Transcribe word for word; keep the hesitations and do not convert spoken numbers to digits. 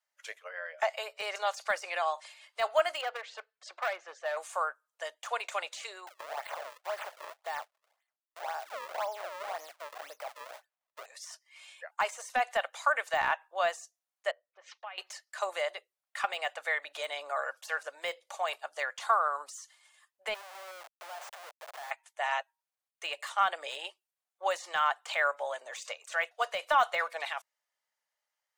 particular area. It, it is not surprising at all. Now, one of the other su- surprises, though, for the twenty twenty-two election was that uh, only one of the governor loose. Yeah. I suspect that a part of that was that despite COVID coming at the very beginning or sort of the midpoint of their terms, they were blessed with the fact that the economy was not terrible in their states, right? What they thought they were going to have